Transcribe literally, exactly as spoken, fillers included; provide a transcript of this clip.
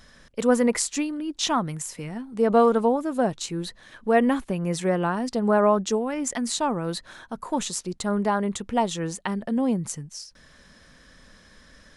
It was an extremely charming sphere, the abode of all the virtues, where nothing is realized and where all joys and sorrows are cautiously toned down into pleasures and annoyances.